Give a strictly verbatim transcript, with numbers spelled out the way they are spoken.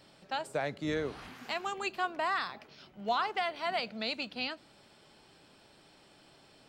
Us. Thank you. And when we come back, why that headache may be cancer.